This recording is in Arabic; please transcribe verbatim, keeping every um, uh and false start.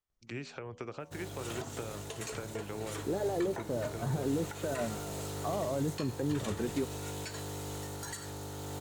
جيش؟ هو انت دخلت جيش ولا لسه مستني اللي هو لا لا الخطوبة لسه والكلام ده؟ لسه اه اه لسه مستني فترتي.